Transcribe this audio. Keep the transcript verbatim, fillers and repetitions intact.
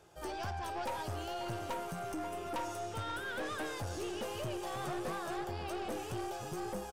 Ayo cabut lagi.